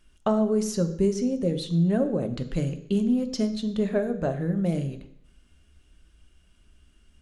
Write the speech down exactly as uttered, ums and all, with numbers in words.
Always so busy there's no one to pay any attention to her but her maid.